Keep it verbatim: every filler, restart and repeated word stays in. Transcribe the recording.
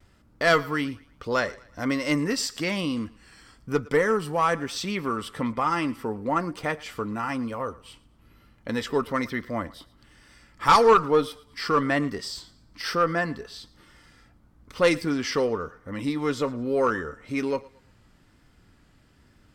Every play. I mean, in this game, the Bears wide receivers combined for one catch for nine yards. And they scored twenty-three points. Howard was tremendous. Tremendous. Played through the shoulder. I mean, he was a warrior. He looked